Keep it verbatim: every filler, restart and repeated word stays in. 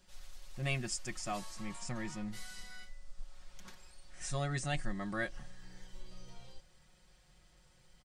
The name just sticks out to me for some reason. It's the only reason I can remember it.